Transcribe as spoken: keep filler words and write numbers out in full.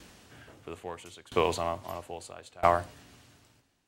for the forces exposed on a, on a full-size tower.